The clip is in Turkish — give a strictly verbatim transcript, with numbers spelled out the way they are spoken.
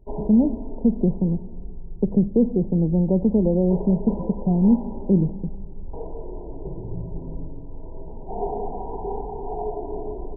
Yaşımız kırk yaşımız. Bu kırk beş yaşımızın gazetelere resmi sıkışıp kalmış Elif'ti.